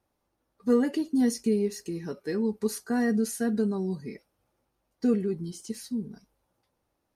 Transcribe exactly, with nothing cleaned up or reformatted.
Великий князь київський Гатило пускає до себе на луги, то людність і суне